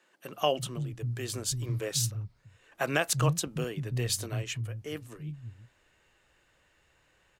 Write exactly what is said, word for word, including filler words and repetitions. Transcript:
and ultimately the business investor. And that's got to be the destination for every